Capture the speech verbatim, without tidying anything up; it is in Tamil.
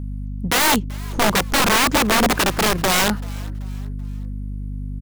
டேய், உங்க அப்பா ரோட்ல விழுந்து கிடக்குறாருடா.